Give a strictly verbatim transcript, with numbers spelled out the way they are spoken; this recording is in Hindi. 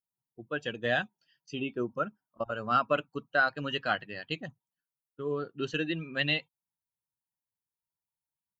ऊपर चढ़ गया सीढ़ी के ऊपर, और वहां पर कुत्ता आके मुझे काट गया, ठीक है। तो दूसरे दिन मैंने